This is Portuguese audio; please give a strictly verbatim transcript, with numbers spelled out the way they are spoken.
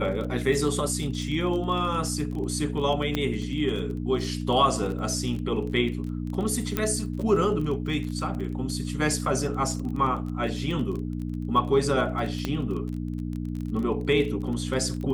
Às vezes eu só sentia uma circular uma energia gostosa assim pelo peito, como se estivesse curando meu peito, sabe? Como se estivesse fazendo uma agindo, uma coisa agindo no meu peito, como se estivesse